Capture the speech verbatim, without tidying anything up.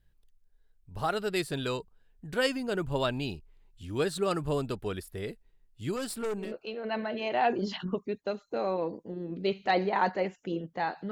భారతదేశంలో డ్రైవింగ్ అనుభవాన్ని యుఎస్‌లో అనుభవంతో పోలిస్తే, యుఎస్‌లో నే In in una maniera diciamo piuttosto, mhmm, dettagliata e spinta.